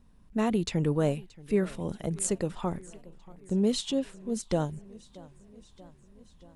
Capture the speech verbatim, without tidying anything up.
Maddie turned away, fearful and sick of heart. The mischief was done.